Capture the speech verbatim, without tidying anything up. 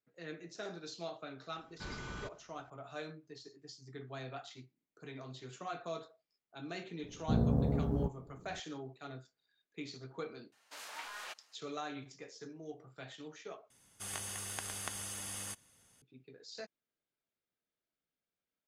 Um, in terms of the smartphone clamp, this is, if you've got a tripod at home, this, this is a good way of actually putting it onto your tripod and making your tripod become more of a professional kind of piece of equipment to allow you to get some more professional shot. If you give it a second.